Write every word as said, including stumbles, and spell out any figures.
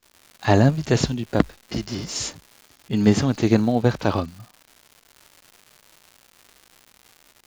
À l'invitation du pape Pie X, une maison est également ouverte à Rome.